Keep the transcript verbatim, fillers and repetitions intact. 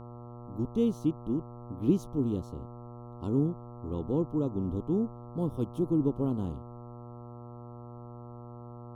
গোটেই ছিটটোত গ্ৰীজ পৰি আছে আৰু ৰবৰ পোৰা গোন্ধটো মই সহ্য কৰিব পৰা নাই।